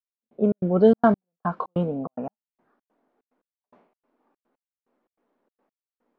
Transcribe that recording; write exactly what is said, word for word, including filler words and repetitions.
있는 모든 사람은 다 거인인 거예요.